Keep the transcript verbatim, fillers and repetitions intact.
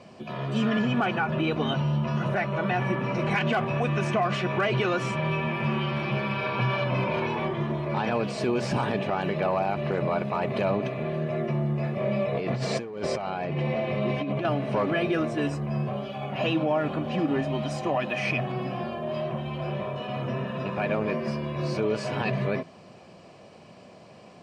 Even he might not be able to perfect the method to catch up with the Starship Regulus. I know it's suicide trying to go after it, but if I don't, it's suicide. If you don't, for Regulus's haywire computers will destroy the ship. If I don't, it's suicide for